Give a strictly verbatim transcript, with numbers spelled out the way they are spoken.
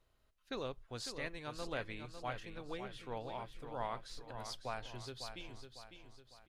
Philip was Philip standing on the levee, on the watching levee, the waves roll off the rocks and the splashes of speed.